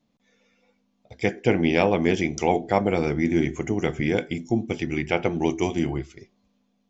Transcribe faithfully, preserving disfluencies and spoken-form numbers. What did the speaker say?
Aquest terminal a més inclou càmera de vídeo i fotografia i compatibilitat amb Bluetooth i Wi-Fi.